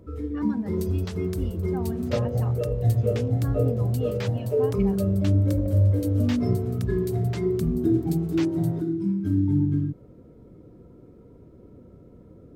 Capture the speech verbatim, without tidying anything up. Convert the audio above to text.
它们的栖息地较为狭小，且因当地农业渔业发展。